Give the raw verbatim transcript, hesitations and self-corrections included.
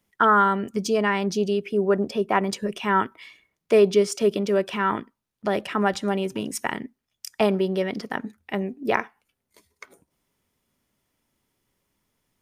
um, the D N I and G D P wouldn't take that into account. They'd just take into account like how much money is being spent and being given to them. And yeah.